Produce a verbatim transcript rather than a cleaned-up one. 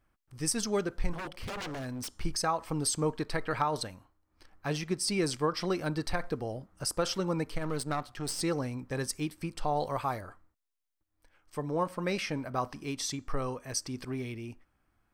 This is where the pinhole camera lens peeks out from the smoke detector housing. As you can see, is virtually undetectable, especially when the camera is mounted to a ceiling that is eight feet tall or higher. For more information about the H C Pro S D three eighty,